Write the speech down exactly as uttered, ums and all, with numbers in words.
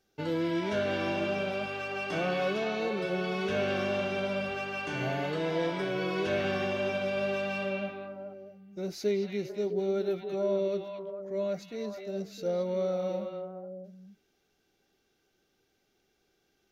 The seed is the word of God, Christ is the sower.